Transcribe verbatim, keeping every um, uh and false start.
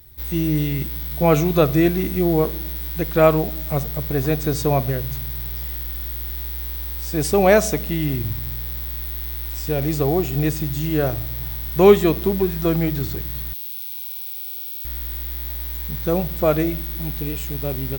e com a ajuda dele eu declaro a, a presente sessão aberta. Sessão essa que se realiza hoje, nesse dia dois de outubro de dois mil e dezoito. Então, farei um trecho da Bíblia.